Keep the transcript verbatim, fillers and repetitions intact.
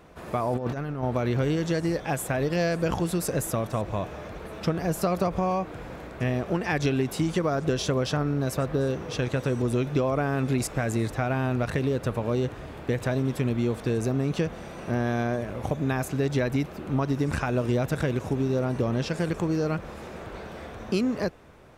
و آوردن نوآوری‌های جدید از طریق به خصوص استارتاپ ها، چون استارتاپ ها اون اجیلیتی که باید داشته باشن نسبت به شرکت های بزرگ دارن، ریسک پذیرترن و خیلی اتفاقای بهتری میتونه بیفته. ضمن اینکه خب نسل جدید ما دیدیم خلاقیت خیلی خوبی دارن، دانش خیلی خوبی دارن. این